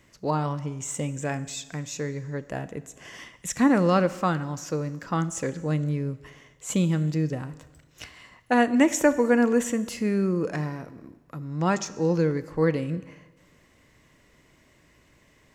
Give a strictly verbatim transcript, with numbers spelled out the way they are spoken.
while he sings. I'm sh- I'm sure you heard that. It's it's kind of a lot of fun also in concert when you see him do that. Uh, next up, we're going to listen to uh, a much older recording.